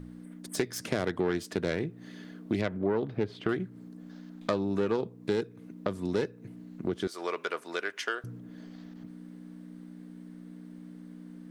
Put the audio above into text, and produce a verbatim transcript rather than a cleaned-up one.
six categories today. We have world history, a little bit of lit, which is a little bit of literature,